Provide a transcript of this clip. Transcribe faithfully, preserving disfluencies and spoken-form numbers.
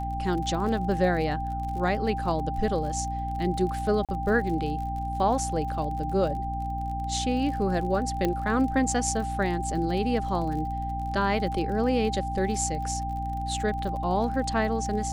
Count John of Bavaria, rightly called the Pitiless, and Duke Philip of Burgundy, falsely called the Good. She, who had once been Crown Princess of France and Lady of Holland, died at the early age of thirty-six, stripped of all her titles and estates.